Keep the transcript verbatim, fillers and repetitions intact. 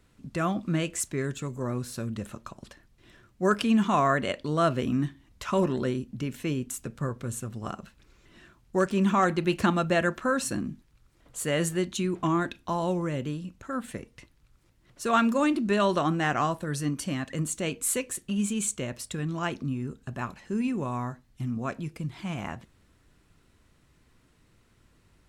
Don't make spiritual growth so difficult. Working hard at loving totally defeats the purpose of love. Working hard to become a better person says that you aren't already perfect. So I'm going to build on that author's intent and state six easy steps to enlighten you about who you are and what you can have.